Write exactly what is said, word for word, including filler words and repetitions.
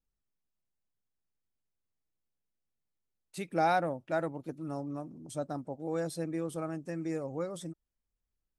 Sí, claro, claro, porque no, no, o sea, tampoco voy a hacer en vivo solamente en videojuegos, sino